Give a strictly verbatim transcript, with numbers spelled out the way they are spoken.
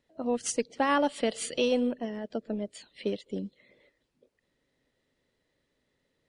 hoofdstuk twaalf, vers één uh, tot en met veertien.